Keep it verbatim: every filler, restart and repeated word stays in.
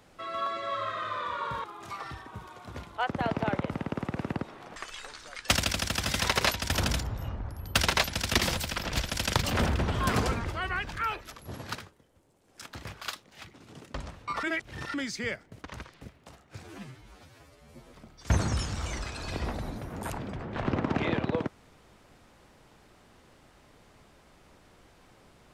Hostile target. Thermite out! Enemies here.